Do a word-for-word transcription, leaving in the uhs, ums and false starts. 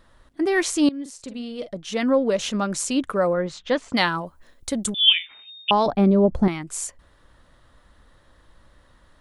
And there seems to be a general wish among seed growers just now to dwarf all annual plants.